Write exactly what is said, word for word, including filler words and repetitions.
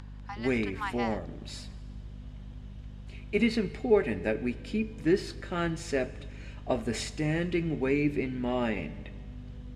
waveforms. It is important that we keep this concept of the standing wave in mind